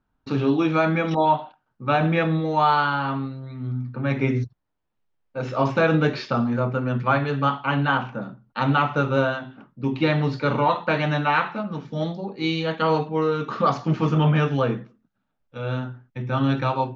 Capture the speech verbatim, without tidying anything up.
Ou seja, a luz vai mesmo ao, vai mesmo à, hum, como é que é isso? Ao cerne da questão, exatamente. Vai mesmo à, à nata, à nata da, do que é música rock, pega na nata, no fundo, e acaba por quase como fazer uma meia de leite. Ah, então acaba